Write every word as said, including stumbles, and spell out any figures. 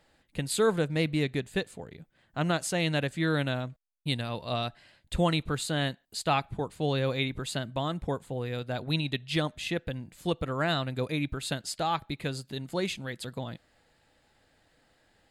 conservative may be a good fit for you. I'm not saying that if you're in a, you know, a twenty percent stock portfolio, eighty percent bond portfolio, that we need to jump ship and flip it around and go eighty percent stock because the inflation rates are going.